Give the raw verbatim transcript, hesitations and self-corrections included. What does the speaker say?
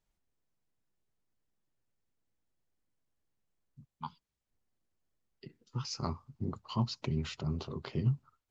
Wasser, ein Gebrauchsgegenstand, okay.